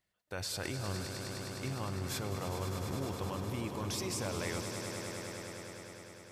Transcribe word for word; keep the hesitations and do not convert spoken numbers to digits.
Tässä ihan, ihan seuraavan muutaman viikon sisällä, jos